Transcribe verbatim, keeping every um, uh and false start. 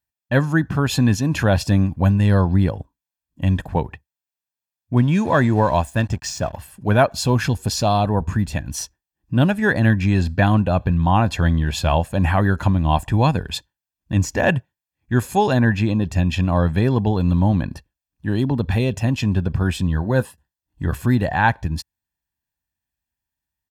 Every person is interesting when they are real." End quote. When you are your authentic self, without social facade or pretense, none of your energy is bound up in monitoring yourself and how you're coming off to others. Instead, your full energy and attention are available in the moment. You're able to pay attention to the person you're with. You're free to act and